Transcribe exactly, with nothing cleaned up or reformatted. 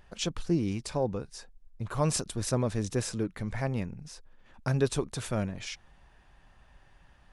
Such a plea Talbot, in concert with some of his dissolute companions, undertook to furnish.